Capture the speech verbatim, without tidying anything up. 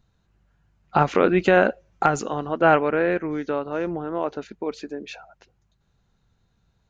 افرادی که از آنها درباره رویدادهای مهم عاطفی پرسیده میشود